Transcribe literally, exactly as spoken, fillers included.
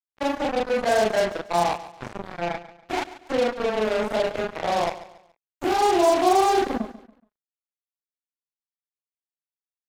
そういうこといただいたりとか、そういうプログラムされてるから、それはやばいと思って。